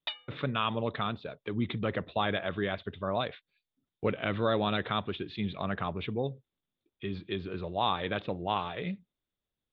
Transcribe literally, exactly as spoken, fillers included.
a phenomenal concept that we could like apply to every aspect of our life. Whatever I want to accomplish that seems unaccomplishable is, is, is a lie. That's a lie.